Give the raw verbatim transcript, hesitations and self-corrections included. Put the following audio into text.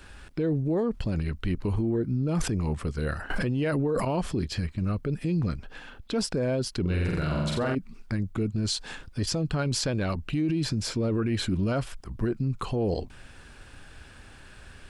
There were plenty of people who were nothing over there, and yet were awfully taken up in England. Just as, to make the balance right, thank goodness, they sometimes send out beauties and celebrities who left the Britain cold.